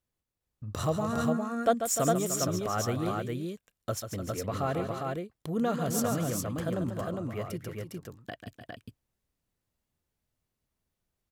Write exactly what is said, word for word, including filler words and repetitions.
भवान् तत् सम्यक् सम्पादयेत् अस्मिन् व्यवहारे पुनः समयं धनं वा व्यतितुं न इच्छामि।